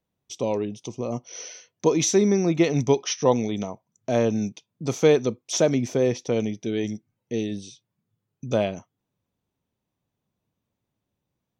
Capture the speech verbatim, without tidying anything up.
story and stuff like that. But he's seemingly getting booked strongly now, and the fa- the semi-face turn he's doing is there.